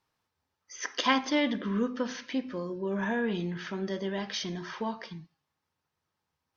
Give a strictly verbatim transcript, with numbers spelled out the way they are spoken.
Scattered group of people were hurrying from the direction of walking.